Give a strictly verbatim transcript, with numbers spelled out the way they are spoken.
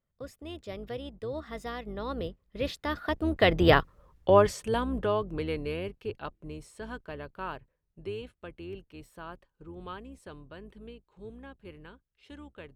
उसने जनवरी दो हज़ार नौ में रिश्ता खत्म कर दिया और स्लमडॉग मिलियनेयर के अपने सह कलाकार देव पटेल के साथ रूमानी संबंध में घूमना फिरना शुरू कर दिया।